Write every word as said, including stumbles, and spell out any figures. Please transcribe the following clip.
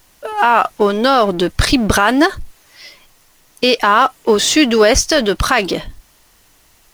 à au nord de Příbram et à au sud-ouest de Prague.